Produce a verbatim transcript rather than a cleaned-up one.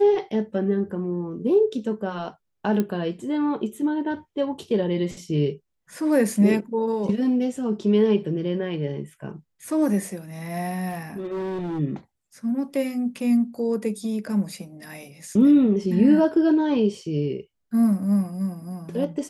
やっぱなんかもう電気とかあるからいつでもいつまでだって起きてられるし、そうですね。ね、自こう、分でそう決めないと寝れないじゃないですか。そうですようね。ん。その点、健康的かもしれないですね。うん、し誘惑がないし、うんうんうんうそれってん